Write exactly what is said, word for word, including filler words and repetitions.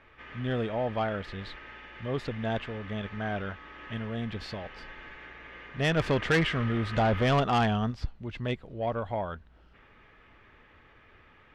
nearly all viruses, most of natural organic matter, and a range of salts. Nanofiltration removes divalent ions, which make water hard.